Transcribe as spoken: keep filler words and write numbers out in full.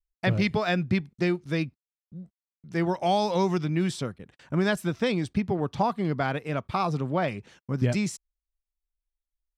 And right. people and people they they they were all over the news circuit. I mean, that's the thing is people were talking about it in a positive way, where the yeah. D C